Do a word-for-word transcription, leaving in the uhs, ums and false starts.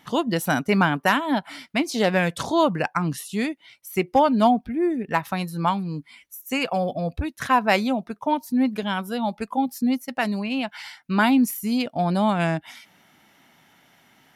trouble de santé mentale, même si j'avais un trouble anxieux, c'est pas non plus la fin du monde. Tu sais, on, on peut travailler, on peut continuer de grandir, on peut continuer de s'épanouir, même si on a un...